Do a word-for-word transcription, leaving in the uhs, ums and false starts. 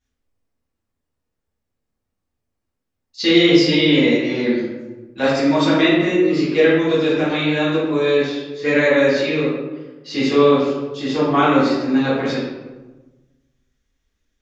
Sí, sí, eh, eh, lastimosamente ni siquiera cuando te están ayudando puedes ser agradecido si sos, si sos malo, si tenés la percepción.